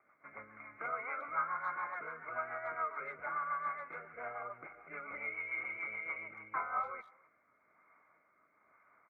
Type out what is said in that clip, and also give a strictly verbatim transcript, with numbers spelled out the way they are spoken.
So you might as well resign yourself to me.